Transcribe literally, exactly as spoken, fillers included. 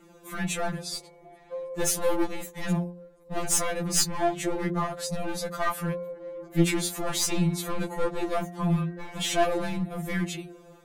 French artist. This low-relief panel, one side of a small jewelry box known as a coffret, features four scenes from the courtly love poem, The Chatelaine of Vergy.